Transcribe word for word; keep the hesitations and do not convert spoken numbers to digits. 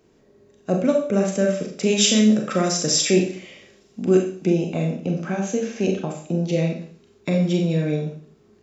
A blockbuster flotation across the strait would be an impressive feat of engineering